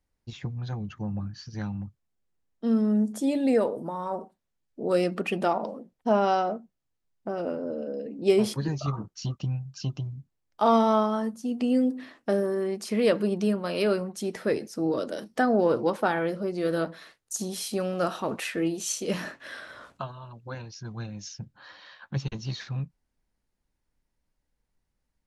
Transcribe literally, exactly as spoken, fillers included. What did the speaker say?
鸡胸肉做吗？是这样吗？嗯，鸡柳吗？我也不知道，它呃也哦，许不是鸡柳，鸡丁，鸡丁。啊，鸡丁，呃，其实也不一定吧，也有用鸡腿做的，但我我反而会觉得鸡胸的好吃一些。啊，我也是，我也是，而且鸡胸